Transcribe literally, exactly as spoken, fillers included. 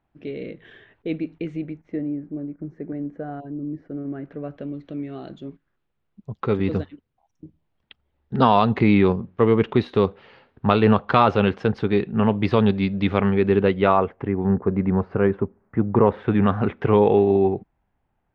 che ebi- esibizionismo, di conseguenza non mi sono mai trovata molto a mio agio. Ho Tu cosa capito. ne pensi? No, anche io, proprio per questo mi alleno a casa, nel senso che non ho bisogno di, di farmi vedere dagli altri, comunque di dimostrare che sono più grosso di un altro o